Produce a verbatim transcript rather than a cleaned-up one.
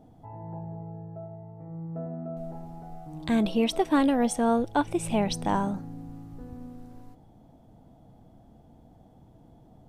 And here's the final result of this hairstyle.